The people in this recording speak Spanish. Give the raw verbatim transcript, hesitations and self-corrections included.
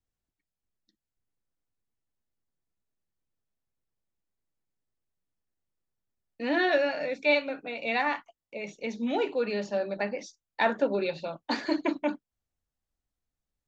No, no, no, es que me- me- era, es, es muy curioso, me parece harto curioso.